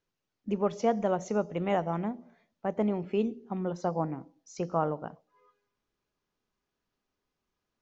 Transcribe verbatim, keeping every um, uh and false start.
Divorciat de la seva primera dona, va tenir un fill amb la segona, psicòloga.